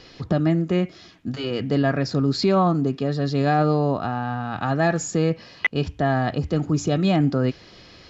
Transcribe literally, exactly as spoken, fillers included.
justamente de, de la resolución, de que haya llegado a, a darse esta, este enjuiciamiento de